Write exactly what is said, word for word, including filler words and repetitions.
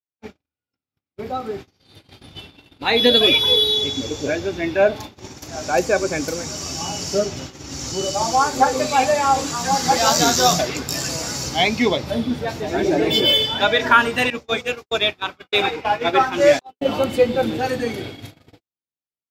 भाई इधर देखो, एक मिनट राइट सेंटर, राइट से आपको सेंटर में सर। थैंक यू भाई, कबीर खान इधर ही रुको, इधर रुको, रेड कारपेट पे कबीर खान सेंटर में सारे देंगे।